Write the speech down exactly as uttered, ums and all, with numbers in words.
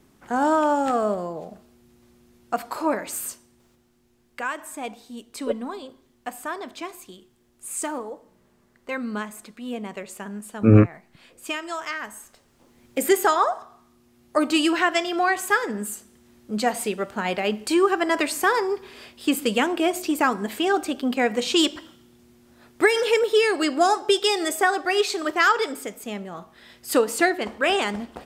Oh, of course. God said he to anoint a son of Jesse. So there must be another son somewhere. Mm-hmm. Samuel asked, "Is this all? Or do you have any more sons?" Jesse replied, "I do have another son. He's the youngest. He's out in the field taking care of the sheep." "Bring him here. We won't begin the celebration without him," said Samuel. So a servant ran